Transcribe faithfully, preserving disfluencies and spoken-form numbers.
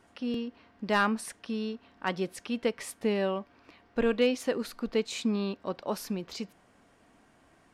ženský, dámský a dětský textil. Prodej se uskuteční od osmi třicet